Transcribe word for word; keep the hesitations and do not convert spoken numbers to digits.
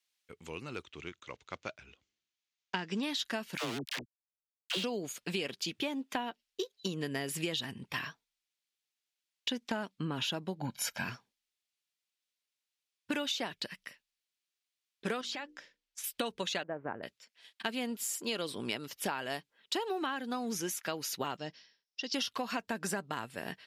wolne lektury kropka p l. Agnieszka Frąk. Żółw wierci pięta i inne zwierzęta. Czyta Masza Bogucka. Prosiaczek. Prosiak sto posiada zalet, a więc nie rozumiem wcale, czemu marną zyskał sławę. Przecież kocha tak zabawę,